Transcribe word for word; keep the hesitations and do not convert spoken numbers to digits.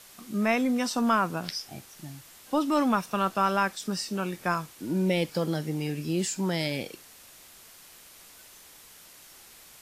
μέλη μιας ομάδας. Έτσι, ναι. Πώς μπορούμε αυτό να το αλλάξουμε συνολικά? Με το να δημιουργήσουμε